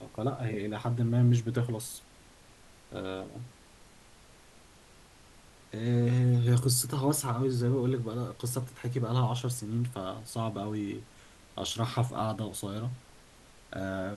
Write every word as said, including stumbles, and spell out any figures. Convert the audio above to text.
فلا هي إلى حد ما مش بتخلص. آه، آه، هي قصتها واسعة أوي، زي ما بقول لك بقى لها قصة بتتحكي بقى لها عشر سنين، فصعب أوي أشرحها في قعدة قصيرة.